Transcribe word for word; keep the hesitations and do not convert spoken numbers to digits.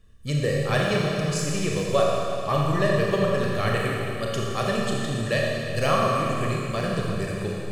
இந்த அரிய மற்றும் சிறிய வௌவால் அங்குள்ள வெப்பமண்டல காடுகள் மற்றும் அதனைச் சுற்றியுள்ள கிராம வீடுகளில் பறந்து கொண்டிருக்கும்.